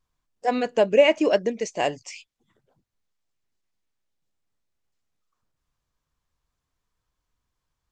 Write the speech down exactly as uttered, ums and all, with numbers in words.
تمت تبرئتي وقدمت استقالتي.